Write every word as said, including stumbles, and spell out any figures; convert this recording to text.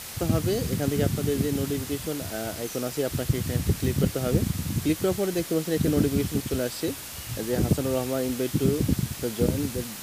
হবে এখান থেকে আপনাদের যে নোটিফিকেশন আইকন আছে আপনাকে এখানে ক্লিক করতে হবে। ক্লিক করার পরে দেখতে পাচ্ছেন একটি নোটিফিকেশন চলে আসছে যে Hasanur Rahman invite to join